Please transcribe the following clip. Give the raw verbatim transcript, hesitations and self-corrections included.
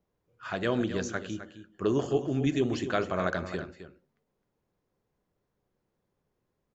Hayao Miyazaki produjo un vídeo musical para la canción.